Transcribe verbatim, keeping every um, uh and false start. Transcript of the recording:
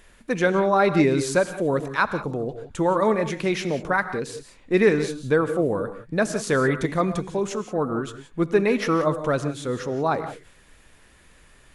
The general ideas set forth applicable to our own educational practice, it is, therefore, necessary to come to closer quarters with the nature of present social life.